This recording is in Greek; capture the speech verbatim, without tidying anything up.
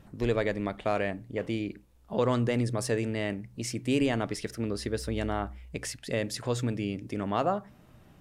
δούλευα για τη McLaren, γιατί ο Ρον Ντένις μας έδινε εισιτήρια να επισκεφτούμε το Silverstone για να εξυ... ε, ψυχώσουμε την, την ομάδα.